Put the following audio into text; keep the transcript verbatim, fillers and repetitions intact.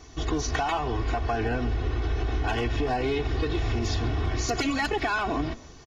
Com os carros atrapalhando, aí, aí fica difícil. Só tem lugar para carro.